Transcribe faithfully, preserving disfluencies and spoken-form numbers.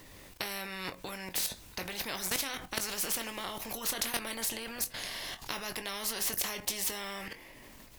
Ähm, und da bin ich mir auch sicher, also das ist ja nun mal auch ein großer Teil meines Lebens, aber genauso ist jetzt halt diese